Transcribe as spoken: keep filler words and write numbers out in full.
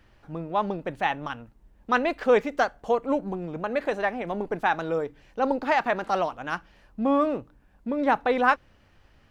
มึงว่ามึงเป็นแฟนมันมันไม่เคยที่จะโพสต์รูปมึงหรือมันไม่เคยแสดงให้เห็นว่ามึงเป็นแฟนมันเลยแล้วมึงก็ให้อภัยมันตลอดแล้วนะมึงมึงอย่าไปรัก